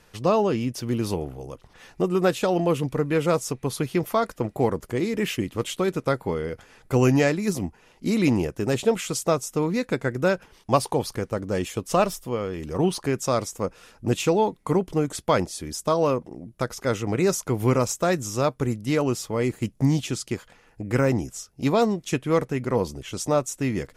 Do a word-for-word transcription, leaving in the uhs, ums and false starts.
ждало и цивилизовывало. Но для начала можем пробежаться по сухим фактам коротко и решить, вот что это такое, колониализм или нет. И начнем с шестнадцатого века, когда московское тогда еще царство или русское царство начало крупную экспансию и стало, так скажем, резко вырастать за пределы своих этнических границ. Иван четвёртый Грозный, шестнадцатый век.